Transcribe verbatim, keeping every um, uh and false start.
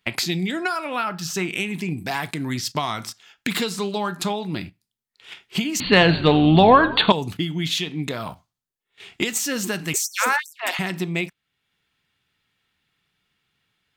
And you're not allowed to say anything back in response because the Lord told me. He says the Lord told me we shouldn't go. It says that the guy that had to make